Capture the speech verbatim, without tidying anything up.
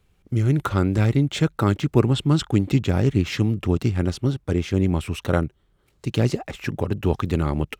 میٲنۍ خانٛداریٚنۍ چھےٚ کانچی پورمس منٛز کنہ تہ جایہ ریشم دھوٗتہِ ہیننس منٛز پریشانی محسوس کران تکیاز اسہ چھ گۄڈٕ دھوکہ دنہٕ آمُت۔